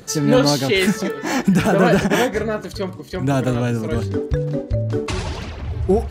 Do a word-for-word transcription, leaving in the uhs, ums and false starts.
Ну, с честью. Да, давай, да, давай гранаты в темку, в темку. Да, да, давай, давай. О,